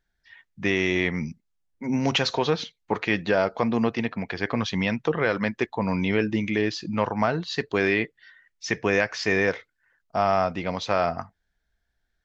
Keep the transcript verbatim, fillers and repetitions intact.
de muchas cosas, porque ya cuando uno tiene como que ese conocimiento, realmente con un nivel de inglés normal se puede, se puede acceder a, digamos,